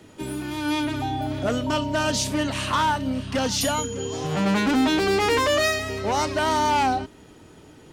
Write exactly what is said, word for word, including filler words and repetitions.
الملناش في الحنكة شمس ولا